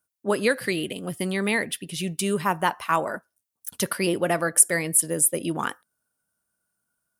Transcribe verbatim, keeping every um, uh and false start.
what you're creating within your marriage, because you do have that power to create whatever experience it is that you want.